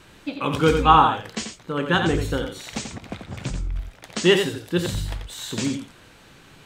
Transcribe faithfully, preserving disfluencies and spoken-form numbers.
a good vibe. So like that makes sense. This is this is sweet.